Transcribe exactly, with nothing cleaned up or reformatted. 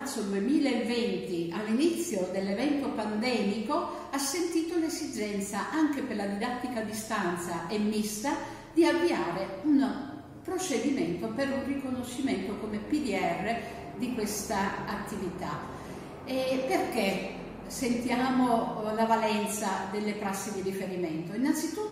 marzo duemilaventi, all'inizio dell'evento pandemico, ha sentito l'esigenza anche per la didattica a distanza e mista di avviare un procedimento per un riconoscimento come P D R di questa attività. E perché sentiamo la valenza delle prassi di riferimento? Innanzitutto